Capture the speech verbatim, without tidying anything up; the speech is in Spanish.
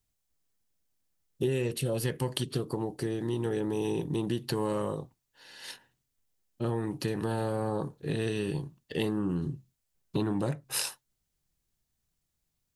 Y de hecho, hace poquito como que mi novia me, me invitó a, a un tema eh, en, en un bar.